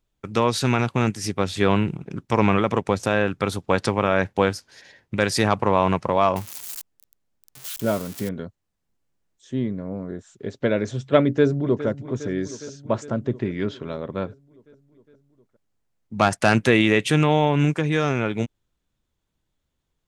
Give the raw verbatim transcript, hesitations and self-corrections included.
dos semanas con anticipación, por lo menos la propuesta del presupuesto para después ver si es aprobado o no aprobado. Claro, entiendo. Sí, no, es, esperar esos trámites burocráticos es bastante tedioso, la verdad. Bastante, y de hecho no, nunca he ido en algún